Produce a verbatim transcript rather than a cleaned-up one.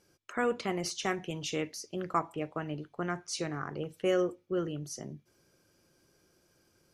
Pro Tennis Championships in coppia con il connazionale Phil Williamson.